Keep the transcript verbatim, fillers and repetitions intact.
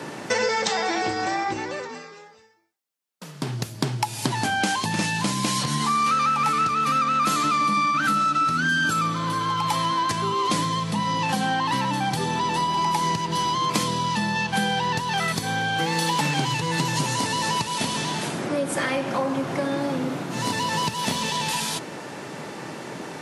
Ngày dài ôn như cây